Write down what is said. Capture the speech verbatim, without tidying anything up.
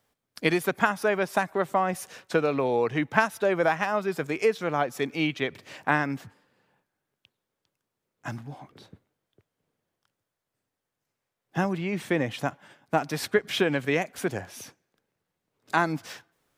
It is the Passover sacrifice to the Lord, who passed over the houses of the Israelites in Egypt. And, and what? How would you finish that, that description of the Exodus? And